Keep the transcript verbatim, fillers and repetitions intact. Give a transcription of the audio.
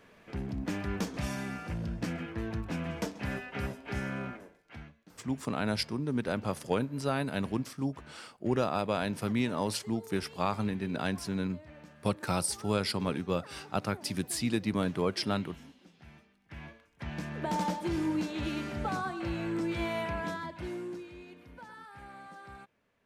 Flug von einer Stunde mit ein paar Freunden sein, ein Rundflug oder aber ein Familienausflug. Wir sprachen in den einzelnen Podcasts vorher schon mal über attraktive Ziele, die man in Deutschland und